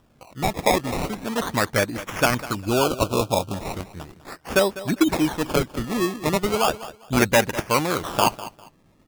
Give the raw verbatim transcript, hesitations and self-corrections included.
My apologies, Street Number SmartPad is designed for your ever-evolving street needs. So, you can choose what type for you whenever you like. Need a bed that's firmer or softer?